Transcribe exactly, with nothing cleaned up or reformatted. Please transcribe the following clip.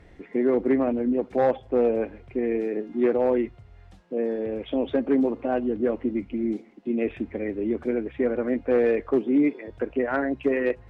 Scrivevo prima nel mio post che gli eroi eh, sono sempre immortali agli occhi di chi in essi crede. Io credo che sia veramente così, perché anche